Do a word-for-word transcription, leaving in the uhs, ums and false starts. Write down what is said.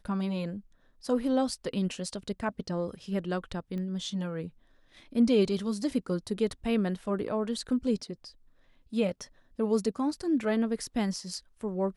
coming in, so he lost the interest of the capital he had locked up in machinery. Indeed, it was difficult to get payment for the orders completed. Yet, there was the constant drain of expenses for work